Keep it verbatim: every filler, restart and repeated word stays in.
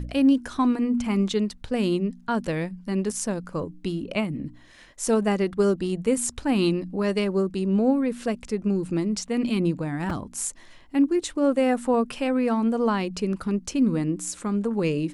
any common tangent plane other than the circle B N, so that it will be this plane where there will be more reflected movement than anywhere else, and which will therefore carry on the light in continuance from the wave